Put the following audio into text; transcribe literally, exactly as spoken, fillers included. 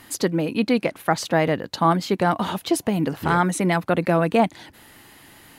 I must admit, you do get frustrated at times. You go, oh, I've just been to the pharmacy, yeah. now I've got to go again.